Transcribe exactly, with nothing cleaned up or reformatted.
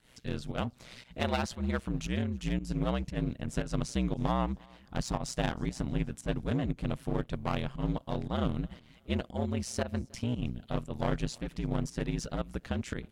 as well. And last one here from June. June's in Wellington and says, I'm a single mom. I saw a stat recently that said women can afford to buy a home alone in only seventeen of the largest fifty-one cities of the country.